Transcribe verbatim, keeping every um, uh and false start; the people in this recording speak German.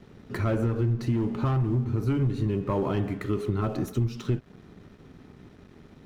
Kaiserin Theophanu persönlich in den Bau eingegriffen hat, ist umstritten.